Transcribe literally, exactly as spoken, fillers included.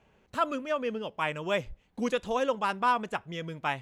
ถ้ามึงไม่เอาเมียมึงออกไปนะเว้ยกูจะโทรให้โรงพยาบาลบ้ามาจับเมียมึงไป